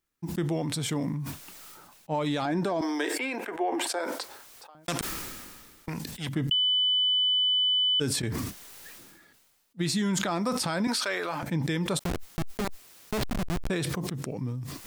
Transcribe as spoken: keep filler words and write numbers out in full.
beboermutationen. Og i ejendommen med én beboermutant tegner i beboermutation til. Hvis I ønsker andre tegningsregler end dem, der tages på beboermødet.